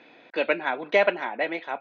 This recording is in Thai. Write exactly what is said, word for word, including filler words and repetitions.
เกิดปัญหาคุณแก้ปัญหาได้ไหมครับ